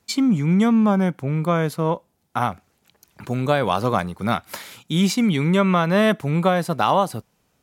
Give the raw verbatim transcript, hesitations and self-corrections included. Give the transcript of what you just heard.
이십육 년 만에 본가에서 아 본가에 와서가 아니구나. 이십육 년 만에 본가에서 나와서